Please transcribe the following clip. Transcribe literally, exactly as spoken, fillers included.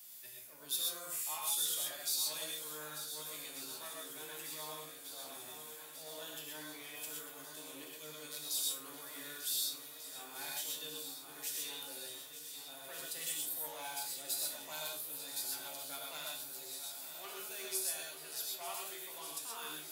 a reserve officer, so I had a civilian career working in the Department of Energy growing, um, oil engineering manager, worked in the nuclear business for a number of years. Um, I actually didn't understand the uh, presentation before last, so I studied plasma physics, and that was about plasma physics. One of the things that has bothered me for a long time